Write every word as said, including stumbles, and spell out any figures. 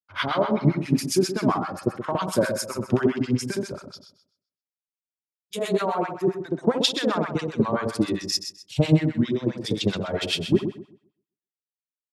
how you can systemize the process of breaking systems. Yeah, no, like the, the question I get the most is, can you really teach innovation?